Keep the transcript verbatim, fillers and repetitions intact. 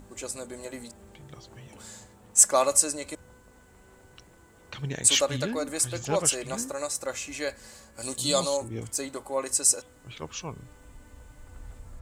Účastné by měli víc. Skládat se s někým. Jsou tady takové dvě spekulace. Jedna strana straší, že hnutí ANO chce jít do koalice s...